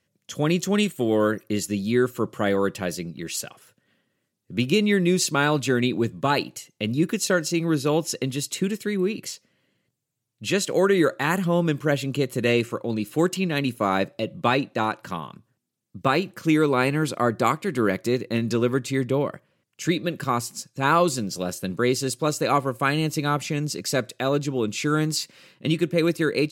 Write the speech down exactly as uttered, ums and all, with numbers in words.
twenty twenty-four is the year for prioritizing yourself. Begin your new smile journey with Byte, and you could start seeing results in just two to three weeks. Just order your at-home impression kit today for only fourteen ninety-five at byte dot com. Byte clear liners are doctor-directed and delivered to your door. Treatment costs thousands less than braces, plus they offer financing options, accept eligible insurance, and you could pay with your H